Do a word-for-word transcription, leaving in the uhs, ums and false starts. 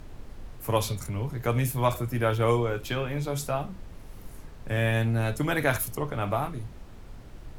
Verrassend genoeg. Ik had niet verwacht dat hij daar zo uh, chill in zou staan. En uh, toen ben ik eigenlijk vertrokken naar Bali.